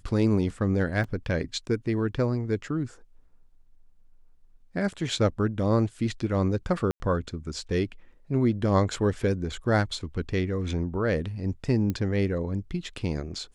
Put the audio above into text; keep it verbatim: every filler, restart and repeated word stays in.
plainly from their appetites that they were telling the truth. After supper, Don feasted on the tougher parts of the steak, and we donks were fed the scraps of potatoes and bread and tinned tomato and peach cans.